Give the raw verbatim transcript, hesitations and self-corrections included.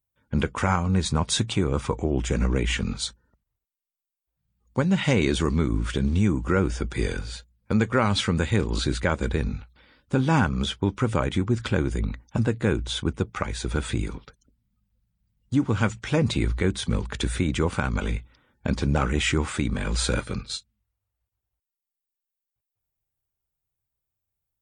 and a crown is not secure for all generations. When the hay is removed and new growth appears, and the grass from the hills is gathered in, the lambs will provide you with clothing, and the goats with the price of a field. You will have plenty of goat's milk to feed your family, and to nourish your female servants.